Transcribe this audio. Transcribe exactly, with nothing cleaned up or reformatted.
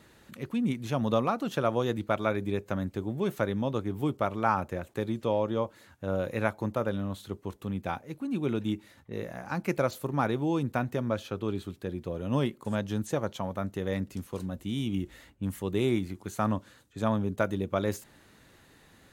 E quindi, diciamo, da un lato c'è la voglia di parlare direttamente con voi e fare in modo che voi parlate al territorio eh, e raccontate le nostre opportunità, e quindi quello di eh, anche trasformare voi in tanti ambasciatori sul territorio. Noi come agenzia facciamo tanti eventi informativi, infoday, quest'anno ci siamo inventati le palestre